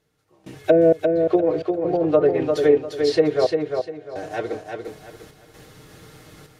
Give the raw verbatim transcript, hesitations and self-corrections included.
Uh, uh, kom, kom, kom omdat ik in tweeduizend zeven heb ik hem, heb ik hem, heb ik hem.